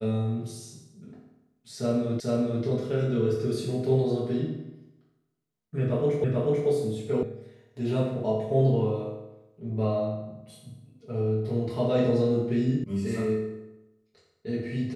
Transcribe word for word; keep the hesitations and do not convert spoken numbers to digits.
Hem, ç ça me ça me tenterait de rester aussi longtemps dans un pays. Mais par contre mais par contre, je pense c'est une super déjà pour apprendre, heu, bah, s heu, ton travail dans un autre pays Oui, c'est ça. et et puis t